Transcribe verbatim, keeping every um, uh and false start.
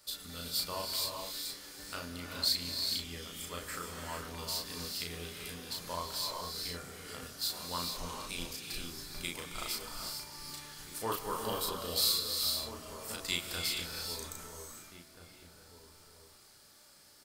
and then it stops, and you can see the uh, flexure modulus indicated in this box over here, and it's one point eight two gigapascals. Forcework also does uh, fatigue testing.